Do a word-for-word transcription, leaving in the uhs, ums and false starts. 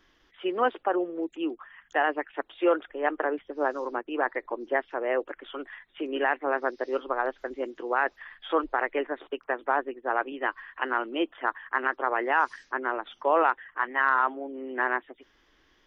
Si no és per un motiu de les excepcions que hi ha previstes a la normativa, que com ja sabeu, perquè són similars a les anteriors vegades que ens hi hem trobat, són per aquells aspectes bàsics de la vida, anar al metge, anar a treballar, anar a l'escola, anar amb una necessitat